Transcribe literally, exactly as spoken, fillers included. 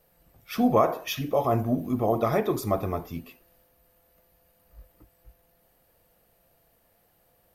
Schubert schrieb auch ein Buch über Unterhaltungsmathematik.